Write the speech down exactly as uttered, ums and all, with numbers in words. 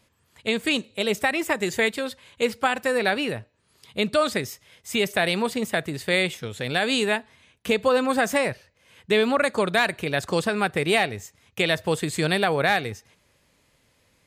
En fin, el estar insatisfechos es parte de la vida. Entonces, si estaremos insatisfechos en la vida, ¿qué podemos hacer? Debemos recordar que las cosas materiales, que las posiciones laborales,